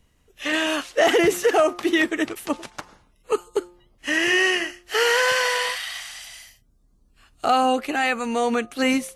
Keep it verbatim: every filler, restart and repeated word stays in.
That is so beautiful. Oh, can I have a moment, please?